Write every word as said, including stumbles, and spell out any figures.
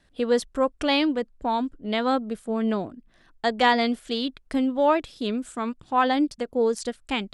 He was proclaimed with pomp never before known. A gallant fleet convoyed him from Holland to the coast of Kent.